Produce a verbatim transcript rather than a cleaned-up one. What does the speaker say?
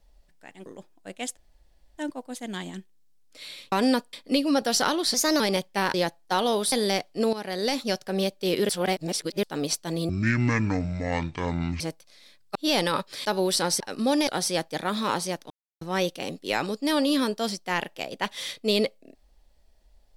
oikeastaan koko sen ajan. Anna, niin kuin mä tuossa alussa sanoin, että ja taloudelle nuorelle, jotka miettii yritysuuden meskuittamista, niin nimenomaan tämmöiset hienoa. Tavuusasiat, monet asiat ja raha-asiat on vaikeimpia, mutta ne on ihan tosi tärkeitä. Niin